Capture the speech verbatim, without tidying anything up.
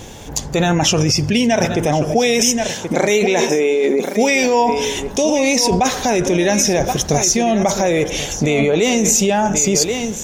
tener mayor disciplina, respetar a un juez, reglas de, de juego, todo eso, baja de tolerancia a la frustración, baja de, de violencia, ¿sí?